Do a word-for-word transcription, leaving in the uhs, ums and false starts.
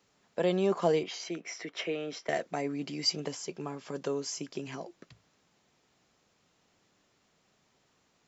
but A new college seeks to change that by reducing the stigma for those seeking help.